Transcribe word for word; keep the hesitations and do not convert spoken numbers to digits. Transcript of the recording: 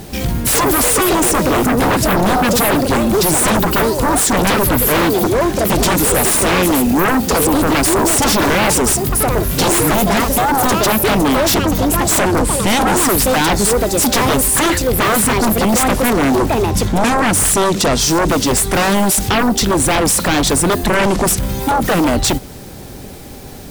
Se você recebeu de novo amigo de alguém dizendo que é funcionário do banco, pedindo sua senha e outras informações sigilosas, desligue imediatamente. Só confira seus dados se tiver certeza com quem está falando. Não aceite ajuda de estranhos ao utilizar os caixas eletrônicos, internet